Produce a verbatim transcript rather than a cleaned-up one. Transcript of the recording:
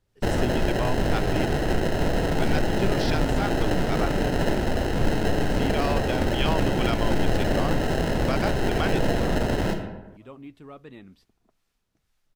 السيد باب تحریر و نتیجه را شخصا به او خبر داد، زیرا در میان علمای تهران فقط به من اطلاع. You don't need to rub it in.